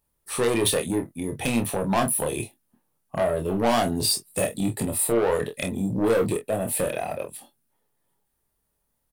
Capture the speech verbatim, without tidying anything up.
produce that you're, you're paying for monthly are the ones that you can afford and you will get benefit out of.